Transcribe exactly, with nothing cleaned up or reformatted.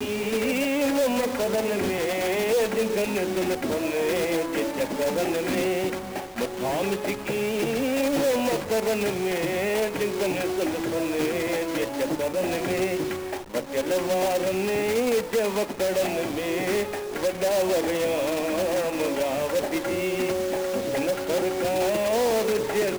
करन में दिगन दिल कोने के चकरन में मथाम सिकी मकरन में दिगन दिल कोने के चकरन में बचल वारने जवकड़न में वडा वरियाम रावत जी सरकार